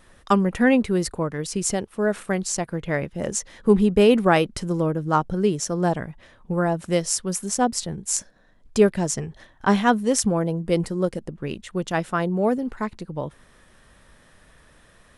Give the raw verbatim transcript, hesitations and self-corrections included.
On returning to his quarters, he sent for a French secretary of his, whom he bade write to the Lord of La Palisse a letter, whereof this was the substance. Dear cousin, I have this morning been to look at the breach, which I find more than practicable.